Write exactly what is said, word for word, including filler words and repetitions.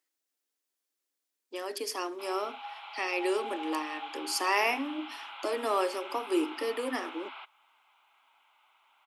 Nhớ chứ sao hông nhớ. Hai đứa mình làm từ sáng tới nơi xong có việc cái đứa nào cũng